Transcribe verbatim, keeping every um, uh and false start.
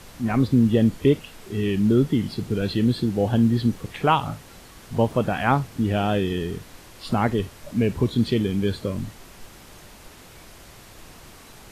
nærmest en Jan Bæk øh, meddelelse på deres hjemmeside, hvor han ligesom forklarer, hvorfor der er de her øh, snakke med potentielle investorer.